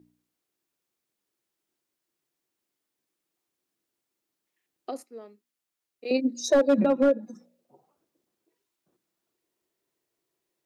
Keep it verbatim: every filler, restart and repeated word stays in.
اصلا. ايه الشر ده برضه؟